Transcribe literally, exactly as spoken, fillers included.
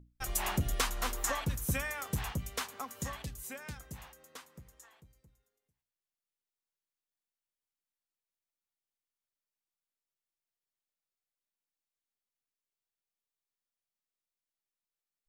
I'm from the town. I'm from the town.